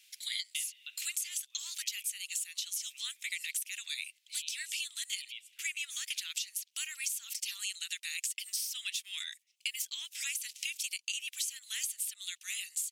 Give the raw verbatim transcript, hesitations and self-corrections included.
Quince. Quince has all the jet-setting essentials you'll want for your next getaway, like European linen, premium luggage options, buttery soft Italian leather bags, and so much more. And is all priced at fifty to eighty percent less than similar brands.